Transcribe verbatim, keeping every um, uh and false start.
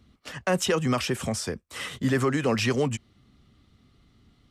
un tiers du marché français. Il évolue dans le giron du